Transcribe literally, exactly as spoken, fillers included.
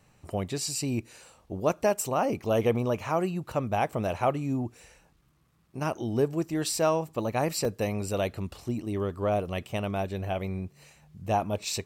point just to see what that's like. Like, I mean, like, how do you come back from that? How do you not live with yourself? But like, I've said things that I completely regret, and I can't imagine having that much